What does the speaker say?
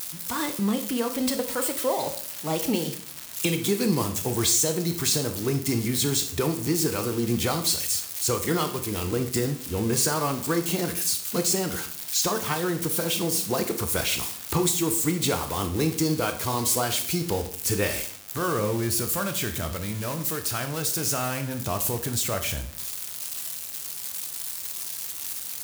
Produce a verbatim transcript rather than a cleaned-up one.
but might be open to the perfect role, like me. In a given month, over seventy percent of LinkedIn users don't visit other leading job sites. So if you're not looking on LinkedIn, you'll miss out on great candidates like Sandra. Start hiring professionals like a professional. Post your free job on linkedin.com slash people today. Burrow is a furniture company known for timeless design and thoughtful construction.